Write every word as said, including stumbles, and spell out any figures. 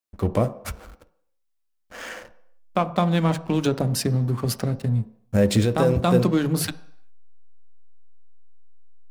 kopa. Tam, tam nemáš kľúč a tam si jednoducho stratený. Hej, čiže ten, tam, tam ten... to budeš musieť